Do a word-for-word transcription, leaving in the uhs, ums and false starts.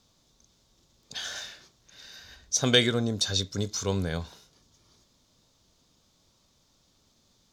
삼백일 호님 자식분이 부럽네요.